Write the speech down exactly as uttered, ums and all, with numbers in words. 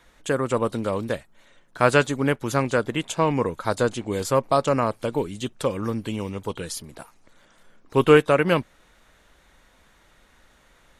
째로 접어든 가운데 가자지구 내 부상자들이 처음으로 가자지구에서 빠져나왔다고 이집트 언론 등이 오늘 보도했습니다. 보도에 따르면